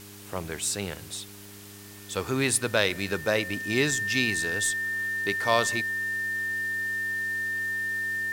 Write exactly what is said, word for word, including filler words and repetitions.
from their sins. So who is the baby? The baby is Jesus, because he